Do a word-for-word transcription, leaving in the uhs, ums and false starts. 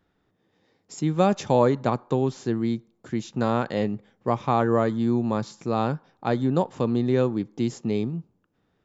Siva Choy Dato Sri Krishna and Rahayu Mahzam are you not familiar with these name